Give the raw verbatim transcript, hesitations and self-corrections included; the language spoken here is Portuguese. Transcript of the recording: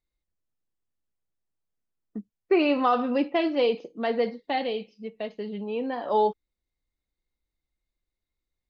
Sim, move muita gente, mas é diferente de festa junina ou